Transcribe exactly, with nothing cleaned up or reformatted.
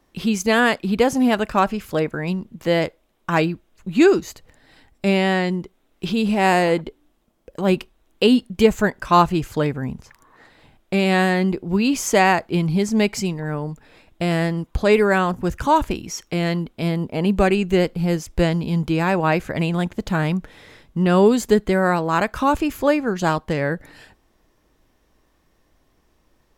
he's not, he doesn't have the coffee flavoring that I used. And he had like eight different coffee flavorings. And we sat in his mixing room and played around with coffees. And, and anybody that has been in D I Y for any length of time knows that there are a lot of coffee flavors out there.